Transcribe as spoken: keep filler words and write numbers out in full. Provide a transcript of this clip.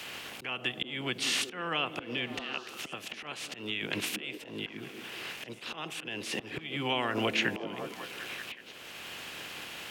God, that you would stir up a new depth of trust in you and faith in you and confidence in who you are and what you're doing.